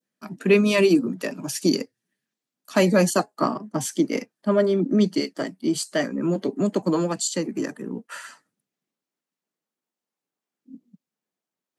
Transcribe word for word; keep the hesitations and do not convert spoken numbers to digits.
プレミアリーグみたいなのが好きで、海外サッカーが好きで、たまに見てたりしたよね。もっと、もっと子供がちっちゃい時だけど。